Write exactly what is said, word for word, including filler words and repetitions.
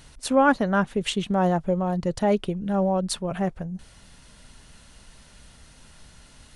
It's right enough if she's made up her mind to take him, no odds what happens.